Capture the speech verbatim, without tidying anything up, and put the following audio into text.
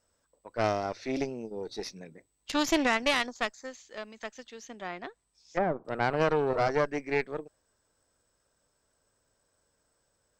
ఒక ఫీలింగ్ వచ్చేసిందండి. చూసిండ్రా అండి ఆయన సక్సెస్? మీ సక్సెస్ చూసిండ్రా ఆయన? నాన్నగారు రాజా ది గ్రేట్ వరకు